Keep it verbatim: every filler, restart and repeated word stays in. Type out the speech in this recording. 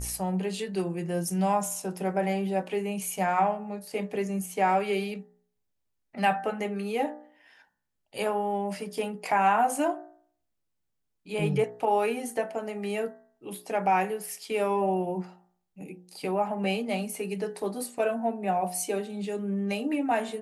Sombra de dúvidas. Nossa, eu trabalhei já presencial, muito tempo presencial, e aí na pandemia eu fiquei em casa, e aí Sim. depois da pandemia, os trabalhos que eu que eu arrumei, né, em seguida todos foram home office, e hoje em dia eu nem me imagino